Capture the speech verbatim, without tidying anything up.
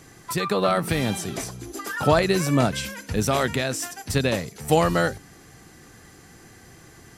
tickled our fancies quite as much as our guest today, former